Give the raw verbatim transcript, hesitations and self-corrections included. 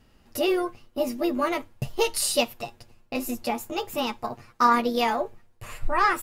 do is we want to pitch shift it. This is just an example. Audio, process.